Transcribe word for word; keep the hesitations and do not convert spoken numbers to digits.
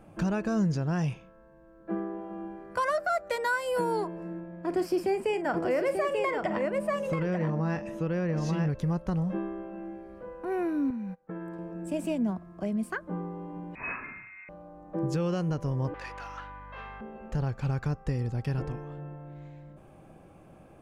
からかうんじゃない。からかってないよ。私先生のお嫁さんになるから。お嫁さんになるから。それよりお前、それよりお前、進路決まったの？うん。先生のお嫁さん？冗談だと思っていた。ただからかっているだけだと。